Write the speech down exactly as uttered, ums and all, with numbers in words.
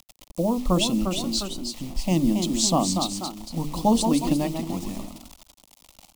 Four persons, companions or sons, were closely connected with him.